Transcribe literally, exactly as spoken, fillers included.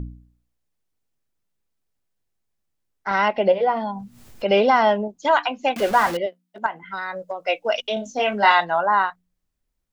À cái đấy là cái đấy là chắc là anh xem cái bản đấy là cái bản Hàn, còn cái của em xem là nó là